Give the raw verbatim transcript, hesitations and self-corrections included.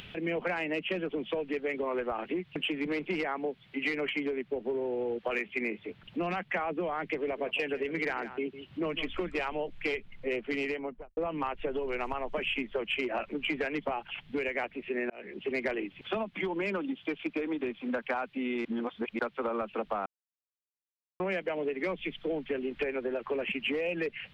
L'armia ucraina eccetera sono soldi che vengono levati, non ci dimentichiamo il genocidio del popolo palestinese. Non a caso anche quella faccenda dei migranti, non ci scordiamo che eh, finiremo in Piazza d'Ammazia dove una mano fascista ha ucciso anni fa due ragazzi senegalesi. Sono più o meno gli stessi temi dei sindacati dall'altra parte. Noi abbiamo dei grossi scontri all'interno della con la C G I L,